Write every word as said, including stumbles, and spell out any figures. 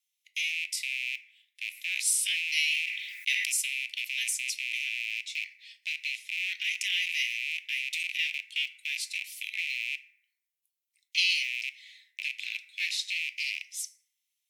The first Sunday episode of Lessons from Beyond here. But before I dive in, I do have a pop question for you. And the pop question is,